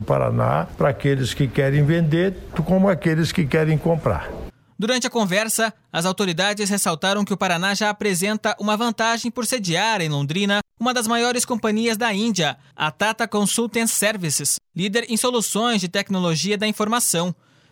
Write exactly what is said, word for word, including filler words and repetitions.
Paraná, para aqueles que querem vender, como aqueles que querem comprar. Durante a conversa, as autoridades ressaltaram que o Paraná já apresenta uma vantagem por sediar em Londrina uma das maiores companhias da Índia, a Tata Consulting Services, líder em soluções de tecnologia da informação.